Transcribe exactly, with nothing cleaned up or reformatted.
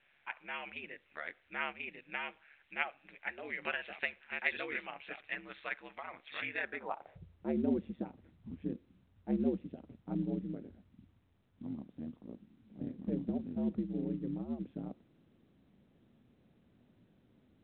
I, now I'm heated. Right. Now I'm heated. Now, now I know where your mom's shops. I know where your mom's shops. Endless cycle of violence, right? She's at Big Lots. I know where she shops. Oh, shit. I know where she shops. I'm going to my dinner. I'm not Sam's Club. Hey, don't tell people where your mom shops.